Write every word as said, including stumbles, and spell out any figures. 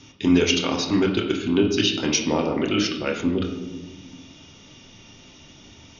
In der Straßenmitte befindet sich ein schmaler Mittelstreifen mit